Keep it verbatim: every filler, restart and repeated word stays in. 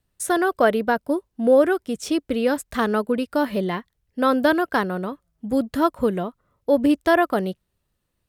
ସନ କରିବାକୁ ମୋର କିଛି ପ୍ରିୟ ସ୍ଥାନଗୁଡ଼ିକ ହେଲା ନନ୍ଦନକାନନ, ବୁଦ୍ଧଖୋଲ ଓ ଭିତରକନି।